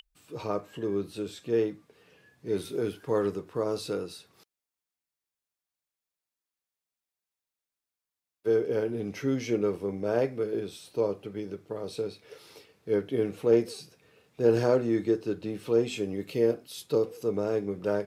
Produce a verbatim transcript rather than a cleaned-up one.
hot fluids escape is, is part of the process. An intrusion of a magma is thought to be the process. It inflates, then how do you get the deflation? You can't stuff the magma back